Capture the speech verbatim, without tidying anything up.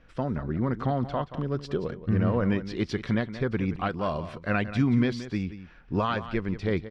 phone number. You want to call and talk to me? Let's do it. You know, and it's it's a connectivity I love, and I do miss the live give and take.